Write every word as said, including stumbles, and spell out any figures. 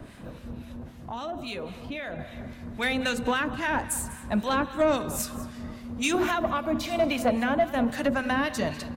All of you here, wearing those black hats and black robes, you have opportunities that none of them could have imagined.